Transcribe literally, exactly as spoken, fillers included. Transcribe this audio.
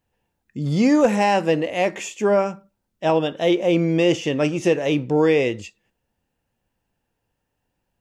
You have an extra element, a, a mission, like you said, a bridge.